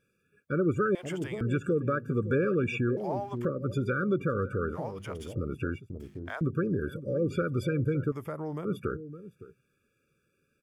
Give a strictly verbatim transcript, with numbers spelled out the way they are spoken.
And it was very interesting. And just go back to the bail issue. All the provinces and the territories, all the justice ministers and the premiers all said the same thing to the federal minister.